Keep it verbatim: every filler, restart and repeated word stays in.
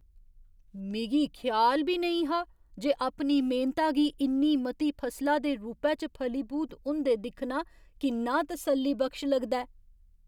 मिगी ख्याल बी नेईं हा जे अपनी मेह्नता गी इन्नी मती फसला दे रूपै च फलीभूत होंदे दिक्खना किन्ना तसल्लीबख्श लगदा ऐ।